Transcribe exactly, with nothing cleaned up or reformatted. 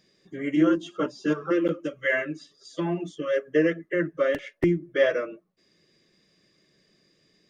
Videos for several of the band's songs were directed by Steve Barron.